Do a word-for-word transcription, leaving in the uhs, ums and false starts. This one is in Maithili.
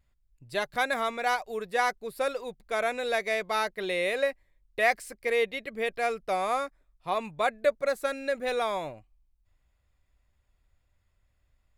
जखन हमरा ऊर्जा कुशल उपकरण लगयबाक लेल टैक्स क्रेडिट भेटल तँ हम बड्ड प्रसन्न भेलहुँ।